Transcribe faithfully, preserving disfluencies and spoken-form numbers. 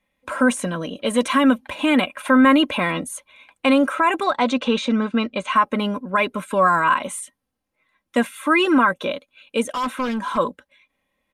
personally is a time of panic for many parents. An incredible education movement is happening right before our eyes. The free market is offering hope